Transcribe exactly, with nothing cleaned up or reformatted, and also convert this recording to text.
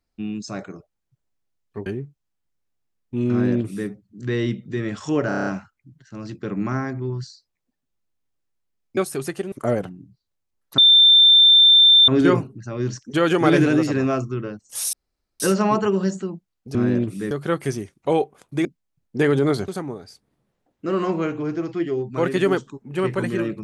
un sacro. Ok. A ver, Mm, de, de, de mejora. Están los hipermagos. no sé, usted quiere. A ver, Mm, Está muy yo, duro. Está muy duro. Es que yo, yo me alejo de las los decisiones amados. más duras. ¿De los amados coges tú? A ver, Mm, de... yo creo que sí. O, digo, digo, yo no sé. Tus modas. No, no, no, coge, cógete lo tuyo. Más Porque bien yo me, busco yo me qué puedo elegir combina un, bien